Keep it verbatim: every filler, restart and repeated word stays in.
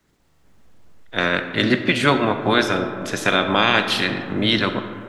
É, ele pediu alguma coisa, não sei se era mate, milho, alguma...